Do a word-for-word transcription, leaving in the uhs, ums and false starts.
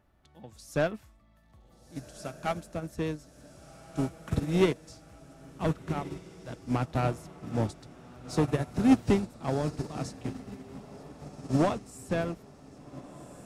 of self into circumstances to create outcome that matters most. So there are three things I want to ask you. What self